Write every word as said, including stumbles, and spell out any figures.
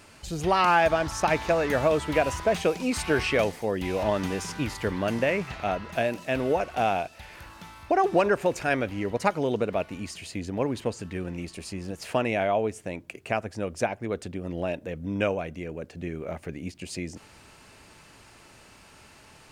This is Live. I'm Cy Kellett, your host. We got a special Easter show for you on this Easter Monday. Uh, and, and what uh, what a wonderful time of year. We'll talk a little bit about the Easter season. What are we supposed to do in the Easter season? It's funny. I always think Catholics know exactly what to do in Lent. They have no idea what to do uh, for the Easter season.